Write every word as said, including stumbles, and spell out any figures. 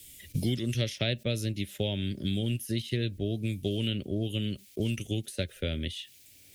Gut unterscheidbar sind die Formen Mondsichel, Bogen, Bohnen, Ohren und rucksackförmig.